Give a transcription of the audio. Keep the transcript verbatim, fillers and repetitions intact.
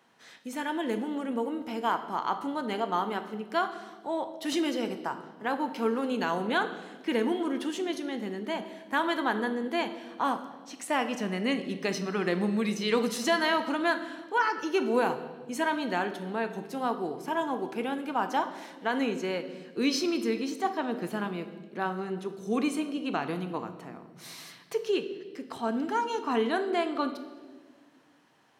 이 사람은 레몬물을 먹으면 배가 아파. 아픈 건 내가 마음이 아프니까 어 조심해줘야겠다 라고 결론이 나오면 그 레몬물을 조심해주면 되는데 다음에도 만났는데 아 식사하기 전에는 입가심으로 레몬물이지 이러고 주잖아요. 그러면 와 이게 뭐야? 이 사람이 나를 정말 걱정하고 사랑하고 배려하는 게 맞아? 라는 이제 의심이 들기 시작하면 그 사람이랑은 좀 골이 생기기 마련인 것 같아요. 특히 그 건강에 관련된 건